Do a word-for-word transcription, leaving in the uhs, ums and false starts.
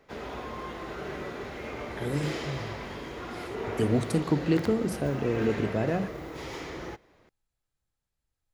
¿Te gusta el completo? O sea, ¿lo, lo preparas?